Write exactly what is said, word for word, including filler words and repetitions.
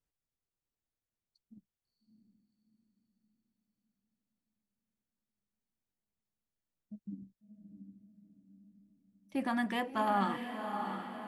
ていうかなんかやっぱ、